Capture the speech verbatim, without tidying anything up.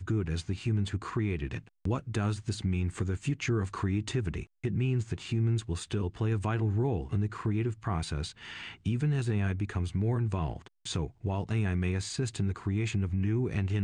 good as the humans who created it. What does this mean for the future of creativity? It means that humans will still play a vital role in the creative process, even as A I becomes more involved. So, while A I may assist in the creation of new and